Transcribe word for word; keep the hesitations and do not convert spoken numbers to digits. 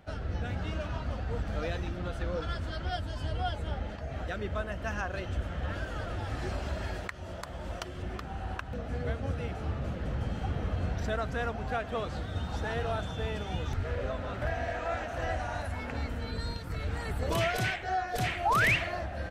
Todavía ninguno hace gol. Ya mi pana estás arrecho. cero a cero muchachos. cero a cero.